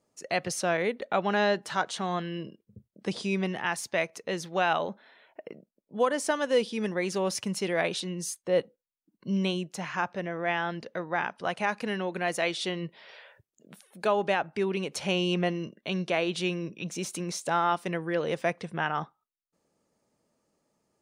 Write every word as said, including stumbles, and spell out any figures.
episode, I want to touch on the human aspect as well. What are some of the human resource considerations that need to happen around a R A P? Like, how can an organisation go about building a team and engaging existing staff in a really effective manner?